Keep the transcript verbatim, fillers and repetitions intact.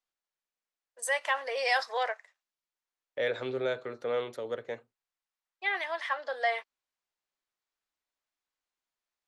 ازيك عاملة ايه ايه اخبارك؟ إيه، الحمد لله كله تمام، انت اخبارك ايه؟ يعني اهو الحمد لله.